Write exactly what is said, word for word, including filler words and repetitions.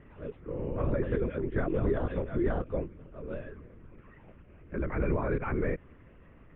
الله يسلمك ان شاء الله وياكم وياكم. الله يسلم على الوالد عمي.